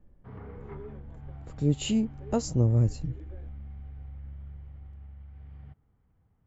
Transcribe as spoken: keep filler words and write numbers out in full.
включи основатель.